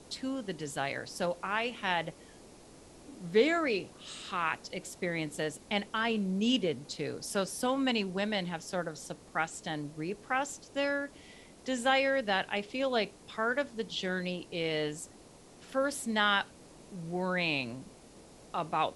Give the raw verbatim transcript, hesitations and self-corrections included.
to the desire. So I had very hot experiences and I needed to. So, so many women have sort of suppressed and repressed their desire that I feel like part of the journey is first not worrying about